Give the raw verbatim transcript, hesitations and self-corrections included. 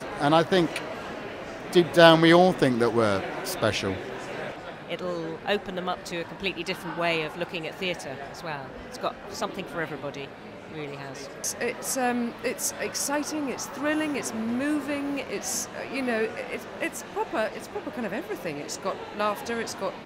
And I think deep down we all think that we're special. It'll open them up to a completely different way of looking at theatre as well. It's got something for everybody, it really has. It's, it's, um, it's exciting, it's thrilling, it's moving, it's, you know, it, it's proper, it's proper kind of everything. It's got laughter, it's got